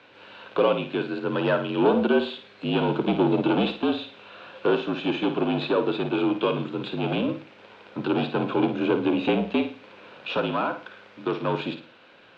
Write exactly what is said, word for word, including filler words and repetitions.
Cròniques des de Miami i Londres, i en el capítol d'entrevistes, Associació Provincial de Centres Autònoms d'Ensenyament, entrevista amb Felip Josep de Vicente, Sony Mac, dos nou sis...